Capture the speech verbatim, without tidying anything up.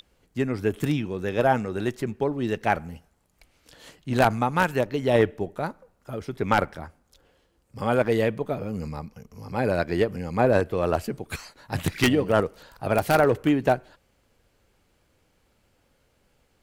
llenos de trigo, de grano, de leche en polvo y de carne. Y las mamás de aquella época, claro, eso te marca. Mamá de aquella época, mi mamá, mi mamá era de aquella, mi mamá era de todas las épocas, antes que yo, claro. Abrazar a los pibes y tal.